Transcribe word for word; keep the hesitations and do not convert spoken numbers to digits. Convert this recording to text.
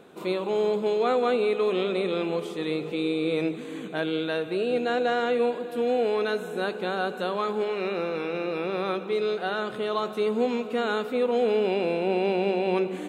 وويل للمشركين الذين لا يؤتون الزكاة وهم بالآخرة هم كافرون